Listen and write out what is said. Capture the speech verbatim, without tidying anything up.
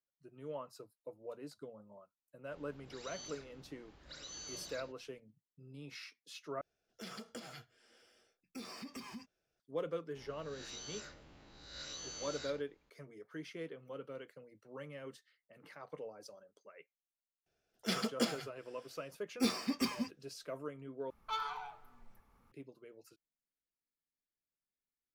the nuance of, of what is going on. And that led me directly into establishing niche structure. What about this genre is unique? What about it can we appreciate, and what about it can we bring out and capitalize on in play? Just as I have a love of science fiction and discovering new worlds, people to be able to